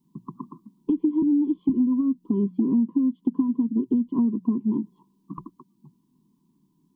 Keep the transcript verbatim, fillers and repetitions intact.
If you have an issue in the workplace, you're encouraged to contact the H R department.